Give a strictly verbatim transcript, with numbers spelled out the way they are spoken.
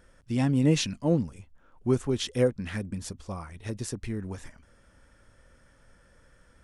The ammunition only, with which Ayrton had been supplied, had disappeared with him.